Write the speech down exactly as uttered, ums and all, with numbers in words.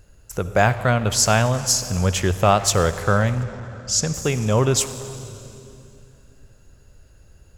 The background of silence in which your thoughts are occurring, simply notice